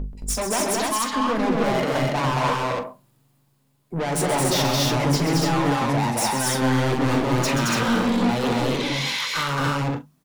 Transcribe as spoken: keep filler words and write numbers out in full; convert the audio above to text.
So let's talk a little bit about residential, because you know that's running one more time, right? Um,